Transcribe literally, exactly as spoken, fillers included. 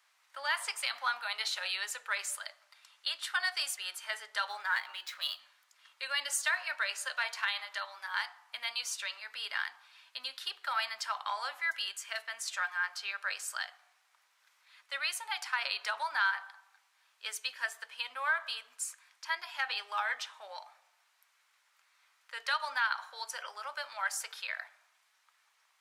The last example I'm going to show you is a bracelet. Each one of these beads has a double knot in between. You're going to start your bracelet by tying a double knot, and then you string your bead on. And you keep going until all of your beads have been strung onto your bracelet. The reason I tie a double knot is because the Pandora beads tend to have a large hole. The double knot holds it a little bit more secure.